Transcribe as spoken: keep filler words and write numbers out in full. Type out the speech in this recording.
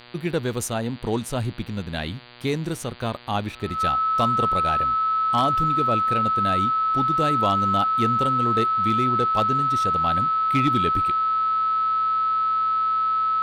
ചെറുകിട വ്യവസായം പ്രോത്സാഹിപ്പിക്കുന്നതിനായി കേന്ദ്ര സർക്കാർ ആവിഷ്കരിച്ച തന്ത്രപ്രകാരം ആധുനികവൽക്കരണത്തിനായി പുതുതായി വാങ്ങുന്ന യന്ത്രങ്ങളുടെ വിലയുടെ പതിനഞ്ച് ശതമാനം കിഴിവ് ലഭിക്കും.